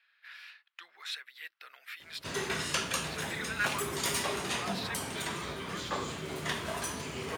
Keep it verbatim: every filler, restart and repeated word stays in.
Du og servietter og nogle fine steder. Så vi kan ved, at jeg må simpelthen